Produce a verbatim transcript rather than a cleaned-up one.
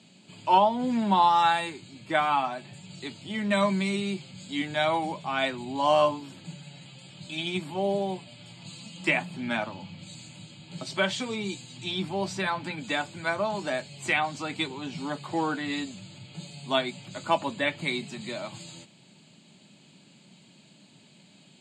Oh my God. If you know me, you know I love evil death metal. Especially evil sounding death metal that sounds like it was recorded like a couple decades ago.